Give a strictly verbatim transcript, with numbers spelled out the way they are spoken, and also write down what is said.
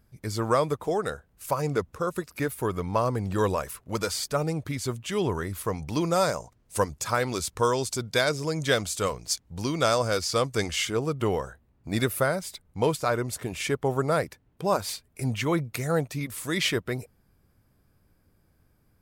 is around the corner. Find the perfect gift for the mom in your life with a stunning piece of jewelry from Blue Nile. From timeless pearls to dazzling gemstones, Blue Nile has something she'll adore. Need it fast? Most items can ship overnight. Plus, enjoy guaranteed free shipping